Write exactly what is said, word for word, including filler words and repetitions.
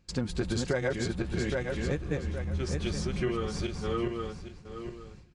Systems to distract, to distract, just, just if you uh,